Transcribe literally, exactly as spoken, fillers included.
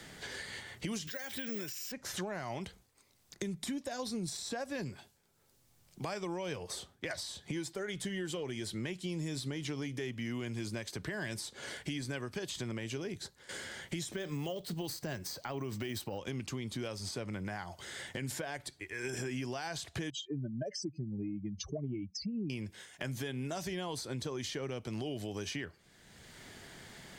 He was drafted in the sixth round in two thousand seven by the Royals. Yes, he is thirty-two years old. He is making his major league debut in his next appearance. He's never pitched in the major leagues. He spent multiple stints out of baseball in between two thousand seven and now. In fact, he last pitched in the Mexican League in twenty eighteen, and then nothing else until he showed up in Louisville this year.